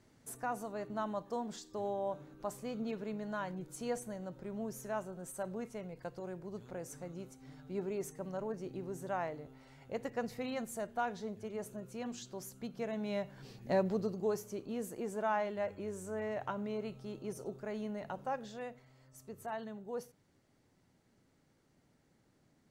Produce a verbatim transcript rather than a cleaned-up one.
Сказывает нам о том, что последние времена не тесно и напрямую связаны с событиями, которые будут происходить в еврейском народе и в Израиле. Эта конференция также интересна тем, что спикерами будут гости из Израиля, из Америки, из Украины, а также специальным гостем